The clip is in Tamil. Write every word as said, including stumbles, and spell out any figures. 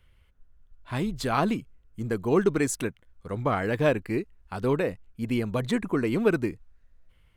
Hi jolly! இந்த கோல்ட் பிரேஸ்லெட் ரொம்ப அழகா இருக்கு, அதோட இது என் பட்ஜெட்டுக்குள்ளயும் வருது.